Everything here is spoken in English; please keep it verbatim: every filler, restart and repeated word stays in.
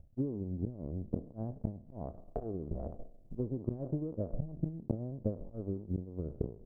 really young, but fast and smart, always right. Was a graduate of Hampton and of Harvard University.